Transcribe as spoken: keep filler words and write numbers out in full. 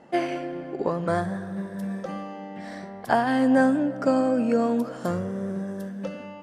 我们爱能够永恒。